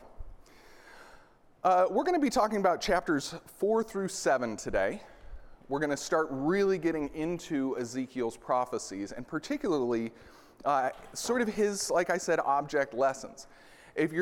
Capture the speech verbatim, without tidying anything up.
Uh, we're going to be talking about chapters four through seven today. We're going to start really getting into Ezekiel's prophecies, and particularly uh, sort of his, like I said, object lessons. If you're